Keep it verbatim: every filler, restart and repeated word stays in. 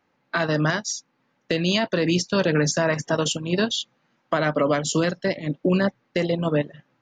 Además, tenía previsto regresar a Estados Unidos para probar suerte en una telenovela.